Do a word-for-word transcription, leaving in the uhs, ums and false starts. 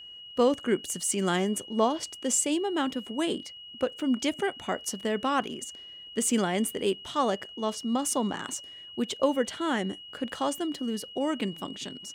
Both groups of sea lions lost the same amount of weight, but from different parts of their bodies. The sea lions that ate pollock lost muscle mass, which over time could cause them to lose organ functions.